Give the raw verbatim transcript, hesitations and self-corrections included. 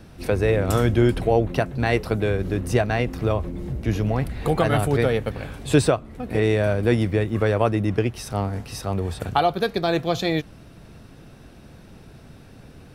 qui faisait un, deux, trois ou quatre mètres de, de diamètre, là, plus ou moins. Gros comme un fauteuil à peu près. C'est ça. Okay. Et euh, là, il va, il va y avoir des débris qui se, rend, qui se rendent au sol. Alors peut-être que dans les prochains